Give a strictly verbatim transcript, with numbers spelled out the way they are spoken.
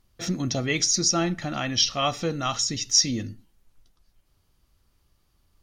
Unterwegs zu sein, kann eine Strafe nach sich ziehen.